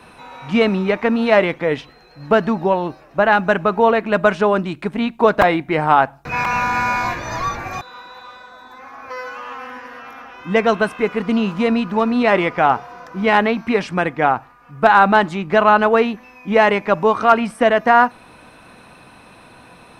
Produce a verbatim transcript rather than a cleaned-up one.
گێمی یەکەمی یاریەکەش بە دوو گۆڵ بەرامبەر بە گۆڵێک لە بەرژەوەندی کفری کۆتایی پێهات. لەگەڵ دەستپێکردنی گێمی دووەمی یاریەکە یانەی پێشمەرگە بە ئامانجی گەڕانەوەی یاریەکە بۆ خاڵی سەرەتا